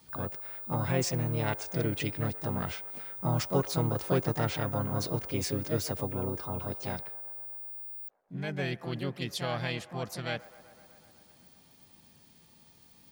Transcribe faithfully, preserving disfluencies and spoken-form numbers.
A helyszínen járt Törőcsik Nagy Tamás. A Sportszombat folytatásában az ott készült összefoglalót hallhatják. Nedejko Gyokicsa a helyi sportszövet.